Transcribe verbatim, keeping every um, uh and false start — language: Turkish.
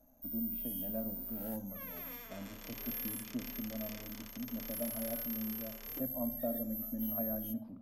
okuduğum bir şey neler oldu o olmadı yani. Bence çok çok iyi bir şey okuduğumdan anlayabilirsiniz. Mesela ben hayatım boyunca hep Amsterdam'a gitmenin hayalini kurdum.